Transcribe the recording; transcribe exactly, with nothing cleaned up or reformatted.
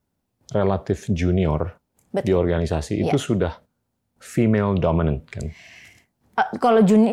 relatif junior Betul. di organisasi, itu ya. sudah female dominant kan? Uh, kalau juni,